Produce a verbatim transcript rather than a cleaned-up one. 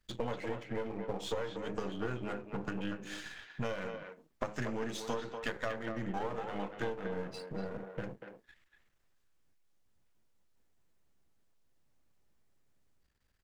como a gente mesmo não consegue, muitas vezes, né, por conta de né, patrimônio histórico que acaba indo embora, né, uma pena, mas, né, é.